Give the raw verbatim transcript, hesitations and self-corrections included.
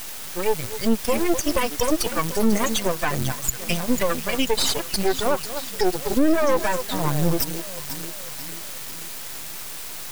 breathing, and guaranteed identical to natural values, and they're ready to ship to your door. Go to Blue Nile dot com.